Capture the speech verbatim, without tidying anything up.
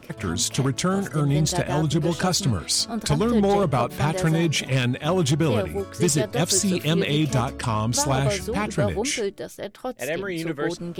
factors to return earnings to eligible customers. To learn more about patronage and eligibility, visit f c m a dot com slash patronage. At Emory University